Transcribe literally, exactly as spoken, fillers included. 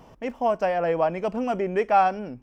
ไม่พอใจอะไรวะนี่ก็เพิ่งมาบินด้วยกัน